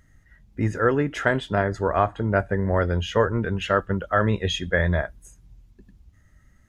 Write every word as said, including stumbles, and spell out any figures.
These early trench knives were often nothing more than shortened and sharpened army-issue bayonets.